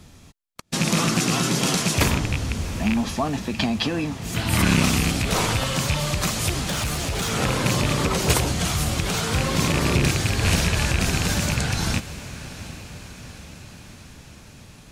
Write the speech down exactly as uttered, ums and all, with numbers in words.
Ain't no fun if it can't kill you.